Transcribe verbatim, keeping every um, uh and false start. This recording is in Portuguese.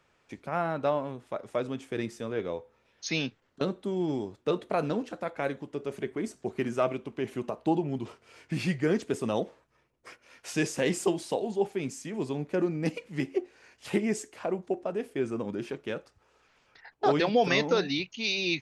Ficar, dá uma- fa- faz uma diferencinha legal. Sim. Tanto, tanto para não te atacarem com tanta frequência, porque eles abrem o teu perfil, tá todo mundo gigante, pensa, não, se esses aí são só os ofensivos, eu não quero nem ver quem esse cara upou pra defesa, não, deixa quieto. Não, Ou tem um momento então, ali que